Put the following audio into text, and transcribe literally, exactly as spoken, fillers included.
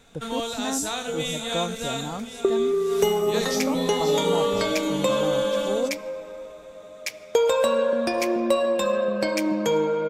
The footman who had gone to announce them was stopped by a mother in the large hall